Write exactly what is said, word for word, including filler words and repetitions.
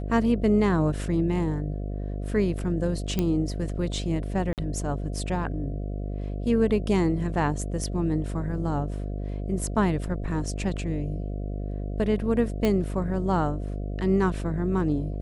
Had he been now a free man, free from those chains with which he had fettered himself at Stratton, he would again have asked this woman for her love, in spite of her past treachery. But it would have been for her love, and not for her money,